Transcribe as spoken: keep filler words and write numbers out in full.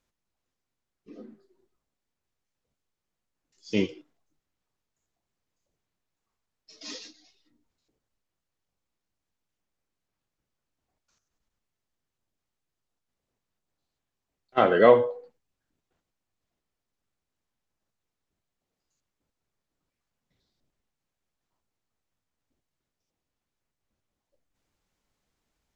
Sim. Ah, legal.